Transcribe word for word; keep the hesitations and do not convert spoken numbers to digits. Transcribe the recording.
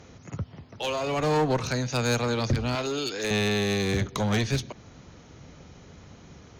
Hola Álvaro, Borja Inza de Radio Nacional. Eh, como dices,